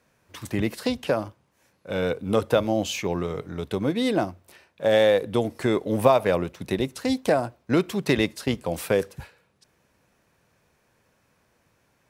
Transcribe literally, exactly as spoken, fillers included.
tout électrique, euh, notamment sur l'automobile. Euh, donc, euh, on va vers le tout électrique. Le tout électrique, en fait,